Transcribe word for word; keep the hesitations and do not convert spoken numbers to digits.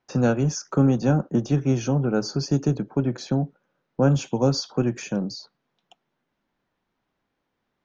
Scénariste, comédien et dirigeant de la société de production Warner Bros Productions.